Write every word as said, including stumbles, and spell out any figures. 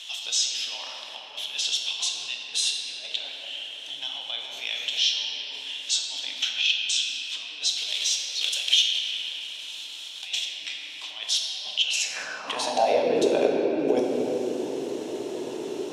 of the seafloor. All of this is possible in this simulator, and now I will be able to show you some of the impressions from this place. So it's actually, I think, quite small, just, just a diameter with